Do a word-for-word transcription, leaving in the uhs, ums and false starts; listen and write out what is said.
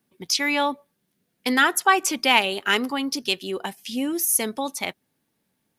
material. And that's why today I'm going to give you a few simple tips